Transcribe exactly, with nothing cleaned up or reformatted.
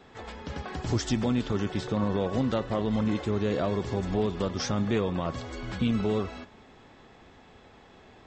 پشتیبانی تاجیکستان را غون در پارلمان اتحادیه اروپا باز به دوشنبه آمد. این بار